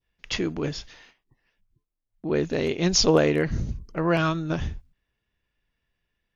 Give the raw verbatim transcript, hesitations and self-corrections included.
tube with with a insulator around the